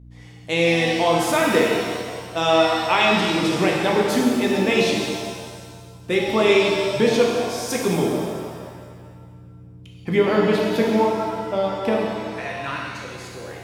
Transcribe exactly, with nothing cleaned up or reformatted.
And on Sunday, uh, I M G, which is ranked number two in the nation, they played Bishop Sycamore. Have you ever heard of Bishop Sycamore, uh, Kevin?